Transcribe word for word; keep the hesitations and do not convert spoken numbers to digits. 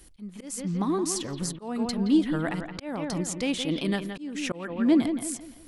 and this monster was going to meet her at Darrelton Station in a few short minutes.